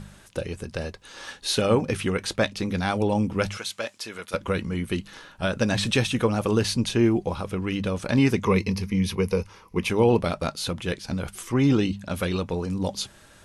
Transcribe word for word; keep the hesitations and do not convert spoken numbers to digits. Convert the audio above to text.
Day of the Dead. So if you're expecting an hour-long retrospective of that great movie, uh, then I suggest you go and have a listen to or have a read of any of the great interviews with her, which are all about that subject and are freely available in lots of